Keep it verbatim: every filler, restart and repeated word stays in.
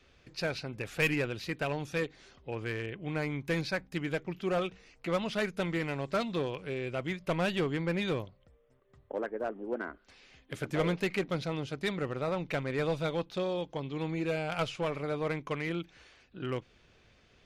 fechas de feria del siete al once o de una intensa actividad cultural que vamos a ir también anotando. Eh, David Tamayo, bienvenido. Hola, ¿qué tal? Muy buena. Efectivamente hay que ir pensando en septiembre, ¿verdad? Aunque a mediados de agosto, cuando uno mira a su alrededor en Conil, lo